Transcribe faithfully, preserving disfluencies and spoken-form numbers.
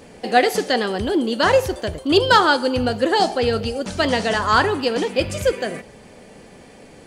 ಗಡಸುತನವನ್ನು ನಿವಾರಿಸುತ್ತದೆ. ನಿಮ್ಮ ಹಾಗೂ ನಿಮ್ಮ ಗೃಹ ಉಪಯೋಗಿ ಉತ್ಪನ್ನಗಳ ಆರೋಗ್ಯವನ್ನು ಹೆಚ್ಚಿಸುತ್ತದೆ.